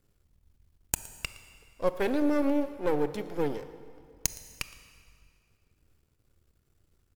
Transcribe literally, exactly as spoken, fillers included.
Openima mu na wodi bronya.